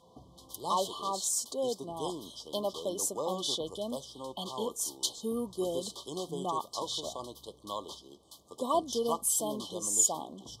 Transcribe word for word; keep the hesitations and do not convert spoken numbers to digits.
I have stood now in a place of unshaken, and it's too good not to share. God didn't send his son